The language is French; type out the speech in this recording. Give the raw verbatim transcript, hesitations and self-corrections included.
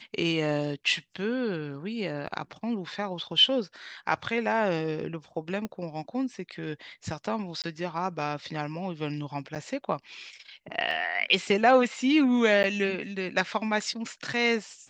Et heu, tu peux, heu, oui, heu, apprendre ou faire autre chose. Après là, heu, le problème qu'on rencontre, c'est que certains vont se dire: «Ah bah, finalement, ils veulent nous remplacer, quoi». Heu et c'est là aussi où, heu, le le la formation stress